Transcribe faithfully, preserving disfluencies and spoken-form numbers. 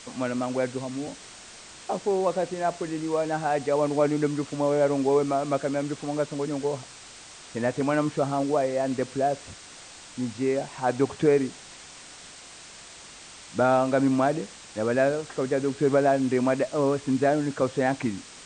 mwana mangu yaduhamu afo wakati napodeliwa na haja wanu walunde mjufuma wa rongo makamia mjufuma ngasongo nyongo tenate mwana mshwa hangu ya ande place nije ha doktori ba ngami mwade na bala kauja doktori bala nde mwade oh sinzano ni kausa yakili